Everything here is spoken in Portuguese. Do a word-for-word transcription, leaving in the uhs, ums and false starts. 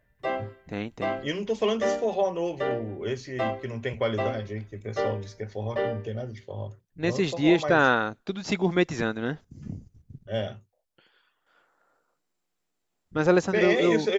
Tem, tem. E não tô falando desse forró novo, esse que não tem qualidade aí, que o pessoal diz que é forró, que não tem nada de forró. Nesses forró dias mais... tá tudo se gourmetizando, né? É. Mas, Alessandro, Bem, é eu... isso.